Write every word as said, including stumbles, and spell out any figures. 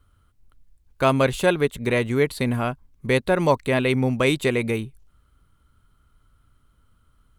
Commercial ਵਿੱਚ graduate Sinha ਬਿਹਤਰ ਮੌਕਿਆਂ ਲਈ ਮੁੰਬਈ ਚੱਲੀ ਗਈ।